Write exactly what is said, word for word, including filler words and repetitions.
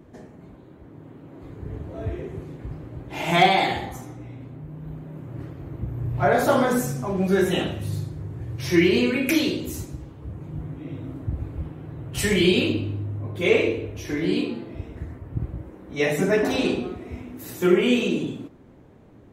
Had. Olha só mais alguns exemplos. Tree repeat. Tree, ok? Tree. E essa daqui, three.